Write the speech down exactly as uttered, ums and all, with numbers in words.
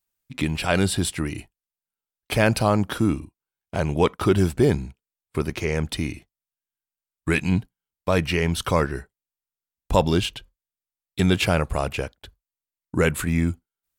in China's history, Canton Coup and What Could Have Been for the K M T. Written by James Carter. Published in the China Project. Read for you